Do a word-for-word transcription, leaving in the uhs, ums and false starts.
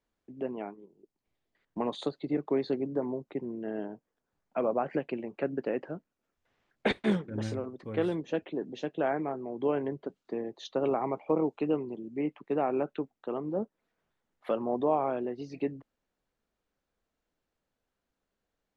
جدا يعني. منصات كتير كويسة جدا، ممكن آه، ابقى ابعت لك اللينكات بتاعتها. بس تمام، لو كويس. بتتكلم بشكل بشكل عام عن موضوع ان انت ت- تشتغل عمل حر وكده من البيت وكده على اللابتوب والكلام ده، فالموضوع لذيذ جدا.